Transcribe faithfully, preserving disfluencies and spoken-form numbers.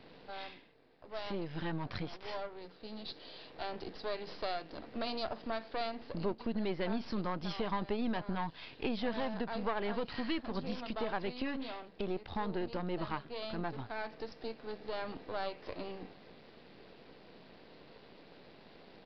C'est vraiment triste. Beaucoup de mes amis sont dans différents pays maintenant et je rêve de pouvoir les retrouver pour discuter avec eux et les prendre dans mes bras comme avant.